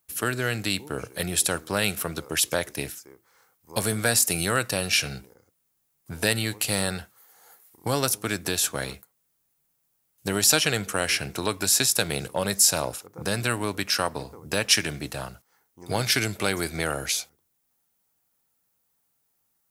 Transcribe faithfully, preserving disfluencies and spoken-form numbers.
further and deeper, and you start playing from the perspective of investing your attention, then you can, well, let's put it this way. There is such an impression to look the system in on itself, then there will be trouble. That shouldn't be done. One shouldn't play with mirrors.